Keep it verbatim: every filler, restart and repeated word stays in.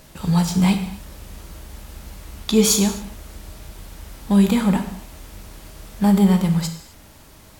おまじない。ぎゅうしよ。おいでほら。なでなでもし